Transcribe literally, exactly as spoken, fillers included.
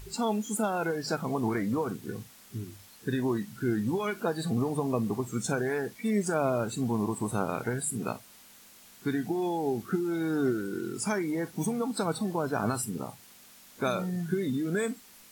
처음 수사를 시작한 건 올해 이월이고요. 음. 그리고 그 유월까지 정종성 감독을 두 차례 피의자 신분으로 조사를 했습니다. 그리고 그 사이에 구속영장을 청구하지 않았습니다. 그러니까 음. 그 이유는